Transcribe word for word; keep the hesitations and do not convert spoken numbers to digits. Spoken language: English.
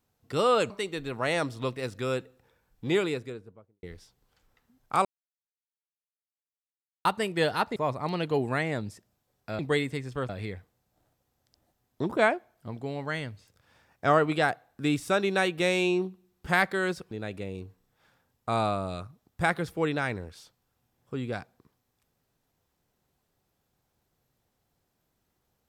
good. I think that the Rams looked as good, nearly as good as the Buccaneers. I, I think the I think I'm gonna go Rams. Uh, I think Brady takes his first uh, here. Okay, I'm going Rams. All right, we got the Sunday night game, Packers. Sunday night game, uh, Packers forty-niners. Who you got?